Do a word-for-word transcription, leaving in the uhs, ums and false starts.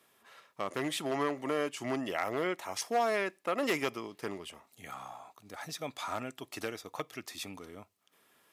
백육십오 명분의 주문 양을 다 소화했다는 얘기가 되는 거죠. 이야, 근데 한 시간 반을 또 기다려서 커피를 드신 거예요?